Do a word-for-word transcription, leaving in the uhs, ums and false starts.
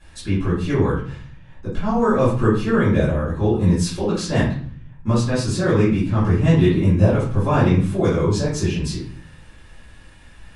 be procured. The power of procuring that article in its full extent must necessarily be comprehended in that of providing for those exigencies.